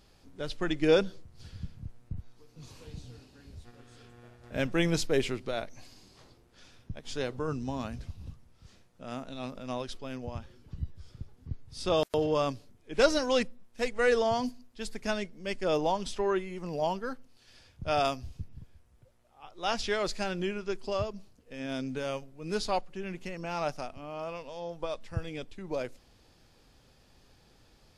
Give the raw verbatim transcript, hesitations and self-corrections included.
That's pretty good. And bring the spacers back. Actually, I burned mine, uh, and, I'll, and I'll explain why. So um, it doesn't really take very long, just to kind of make a long story even longer. Um, last year I was kind of new to the club, and uh, when this opportunity came out, I thought, oh, I don't know about turning a two by four